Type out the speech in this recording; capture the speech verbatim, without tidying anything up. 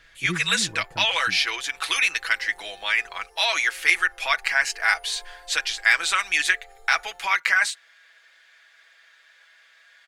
You can listen to all our shows, including The Country Gold Mine, on all your favorite podcast apps, such as Amazon Music, Apple Podcasts,